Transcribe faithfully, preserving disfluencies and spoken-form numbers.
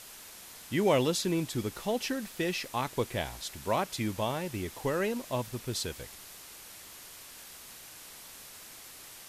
You are listening to the Cultured Fish Aquacast, brought to you by the Aquarium of the Pacific.